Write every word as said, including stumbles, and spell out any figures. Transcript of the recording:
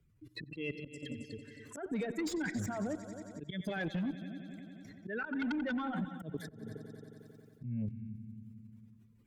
صدق أنت شنو حسابك الجيم فايل شنو؟ الألعاب الجديدة ما راح تطبق.